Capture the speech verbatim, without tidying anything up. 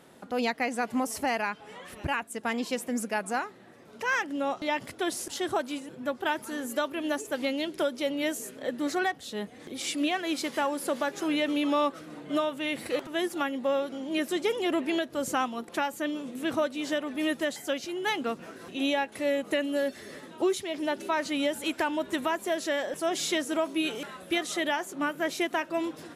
To jaka jest atmosfera w pracy? Pani się z tym zgadza? Tak, no jak ktoś przychodzi do pracy z dobrym nastawieniem, to dzień jest dużo lepszy. Śmielej się ta osoba czuje mimo nowych wyzwań, bo nie codziennie robimy to samo. Czasem wychodzi, że robimy też coś innego. I jak ten uśmiech na twarzy jest i ta motywacja, że coś się zrobi pierwszy raz, ma się taką